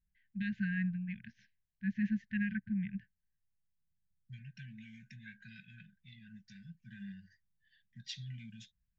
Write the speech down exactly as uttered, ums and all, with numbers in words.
basada en los libros. Entonces esa sí te la recomiendo. Bueno, también la voy a tener acá ah, eh, anotada para próximos libros